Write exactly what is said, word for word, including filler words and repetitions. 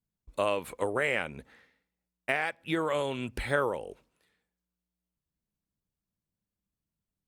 of Iran at your own peril.